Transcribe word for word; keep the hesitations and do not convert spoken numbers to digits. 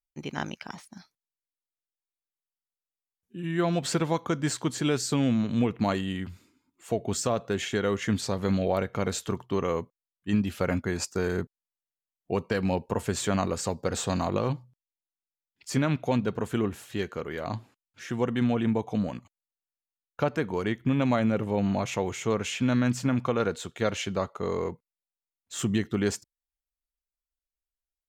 în dinamica asta? Eu am observat că discuțiile sunt mult mai focusate și reușim să avem o oarecare structură, indiferent că este o temă profesională sau personală. Ținem cont de profilul fiecăruia și vorbim o limbă comună. Categoric, nu ne mai enervăm așa ușor și ne menținem călărețul, chiar și dacă subiectul este